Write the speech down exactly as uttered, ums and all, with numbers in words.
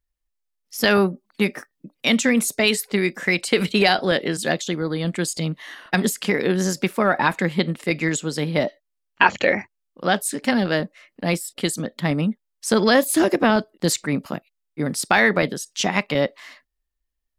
So you're entering space through a creativity outlet is actually really interesting. I'm just curious, was this before or after Hidden Figures was a hit? After. Well, that's kind of a nice kismet timing. So let's talk about the screenplay. You're inspired by this jacket.